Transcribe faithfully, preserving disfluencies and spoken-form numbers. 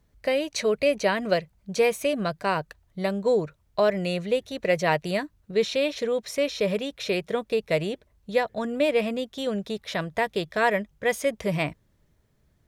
कई छोटे जानवर जैसे मकाक, लंगूर और नेवले की प्रजातियाँ विशेष रूप से शहरी क्षेत्रों के करीब या उनमें रहने की उनकी क्षमता के कारण प्रसिद्ध हैं।